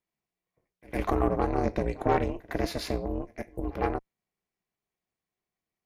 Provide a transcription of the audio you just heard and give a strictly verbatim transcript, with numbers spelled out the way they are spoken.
El conurbano de Tobiquari crece según un plano